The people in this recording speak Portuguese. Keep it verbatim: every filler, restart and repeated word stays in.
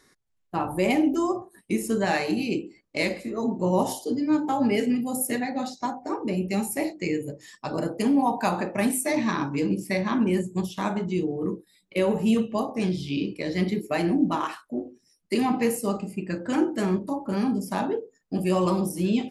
Tá vendo? Isso daí é que eu gosto de Natal mesmo e você vai gostar também, tenho certeza. Agora, tem um local que é para encerrar, viu? Encerrar mesmo com chave de ouro. É o Rio Potengi, que a gente vai num barco. Tem uma pessoa que fica cantando, tocando, sabe? Um violãozinho.